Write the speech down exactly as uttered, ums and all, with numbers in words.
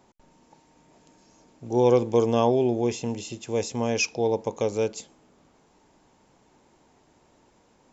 город барнаул восемьдесят восьмая школа показать